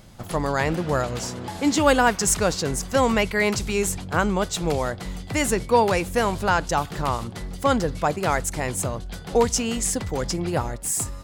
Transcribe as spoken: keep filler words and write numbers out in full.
from around the world. Enjoy live discussions, filmmaker interviews and much more. Visit galway film flad dot com, funded by the Arts Council. R T E, supporting the arts.